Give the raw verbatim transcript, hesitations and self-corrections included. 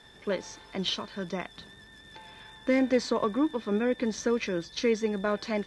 place and shot her dead. Then they saw a group of American soldiers chasing about ten